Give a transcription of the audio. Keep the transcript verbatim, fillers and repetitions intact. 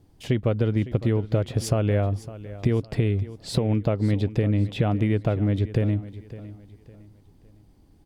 ਸ਼੍ਰੀ ਪੱਧਰ ਦੀ ਪ੍ਰਤੀਯੋਗਤਾ 'ਚ ਹਿੱਸਾ ਲਿਆ ਅਤੇ ਉੱਥੇ ਸੋਨ ਤਗਮੇ ਜਿੱਤੇ ਨੇ, ਚਾਂਦੀ ਦੇ ਤਗਮੇ ਜਿੱਤੇ ਨੇ।